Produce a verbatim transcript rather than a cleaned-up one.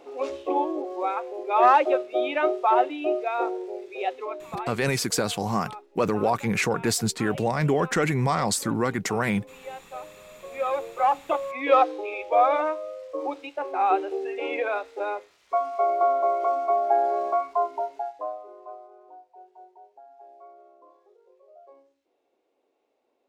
Of any successful hunt, whether walking a short distance to your blind or trudging miles through rugged terrain,